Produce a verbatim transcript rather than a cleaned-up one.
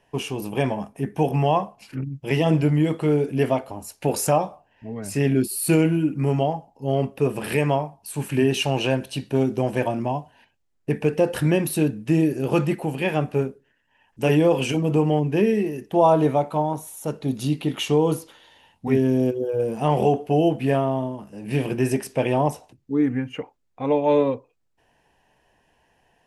autre chose, vraiment. Et pour moi, Mhm. rien de mieux que les vacances. Pour ça, Ouais. c'est le seul moment où on peut vraiment souffler, changer un petit peu d'environnement et peut-être même se dé- redécouvrir un peu. D'ailleurs, je me demandais, toi, les vacances, ça te dit quelque chose, Oui, euh, un repos, ou bien vivre des expériences? oui, bien sûr. Alors, euh,